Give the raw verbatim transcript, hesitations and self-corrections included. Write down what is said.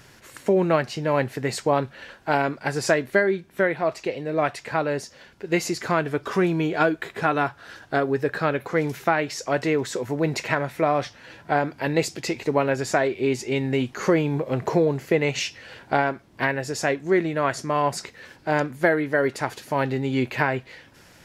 four ninety-nine for this one. Um, as I say, very very hard to get in the lighter colours, but this is kind of a creamy oak colour uh, with a kind of cream face, ideal sort of a winter camouflage. Um, and this particular one, as I say, is in the cream and corn finish. Um, and as I say, really nice mask. Um, very very tough to find in the U K.